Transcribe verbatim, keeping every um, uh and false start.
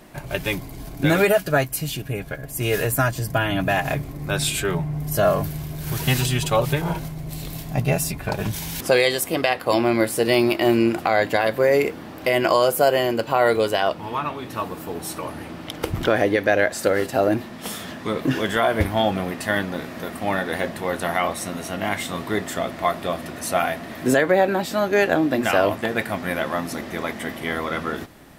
I think... And then we'd have to buy tissue paper. See, it's not just buying a bag. That's true. So... We can't just use toilet paper? I guess you could. So we just came back home and we're sitting in our driveway and all of a sudden the power goes out. Well, why don't we tell the full story? Go ahead, you're better at storytelling. We're, we're driving home and we turn the, the corner to head towards our house and there's a National Grid truck parked off to the side. Does everybody have National Grid? I don't think no, so. No, they're the company that runs like the electric here or whatever.